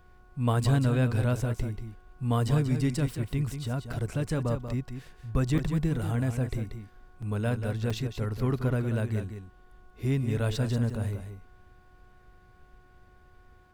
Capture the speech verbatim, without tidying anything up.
माझ्या नव्या घरासाठी माझ्या विजेच्या फिटिंग्सच्या खर्चाच्या बाबतीत बजेटमध्ये राहण्यासाठी मला दर्जाशी तडजोड करावी लागेल हे निराशाजनक आहे.